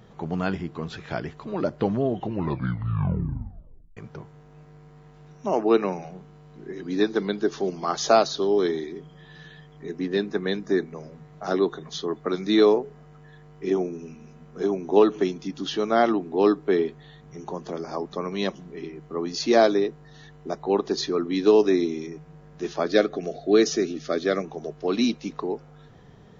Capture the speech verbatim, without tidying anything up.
comunales y concejales. ¿Cómo la tomó, cómo la vivió? No, bueno, evidentemente fue un masazo, eh, evidentemente no, algo que nos sorprendió, es un, es un golpe institucional, un golpe en contra de las autonomías eh, provinciales. La Corte se olvidó de, de fallar como jueces y fallaron como políticos.